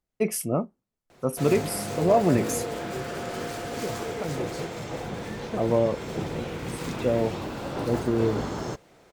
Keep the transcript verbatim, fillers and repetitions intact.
Nix, ne? Das mit X, das war wohl nix. Ja, kein Witz. Aber es gibt ja auch Leute,